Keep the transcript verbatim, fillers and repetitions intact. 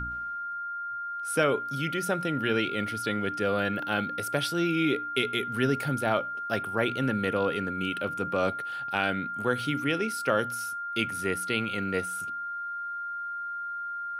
So you do something really interesting with Dylan, um, especially it, it really comes out like right in the middle, in the meat of the book, um, where he really starts existing in this